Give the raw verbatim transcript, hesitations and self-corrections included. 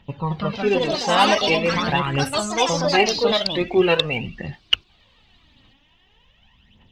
È con profilo dorsale e ventrale, convesso specularmente.